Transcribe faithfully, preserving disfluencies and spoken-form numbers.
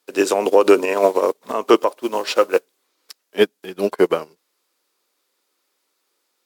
à des endroits donnés. On va un peu partout dans le Chablais. Et, et donc, euh, ben,